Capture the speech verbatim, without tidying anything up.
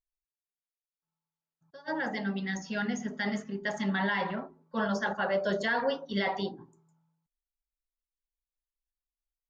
Todas las denominaciones están escritas en malayo, con los alfabetos yawi y latino.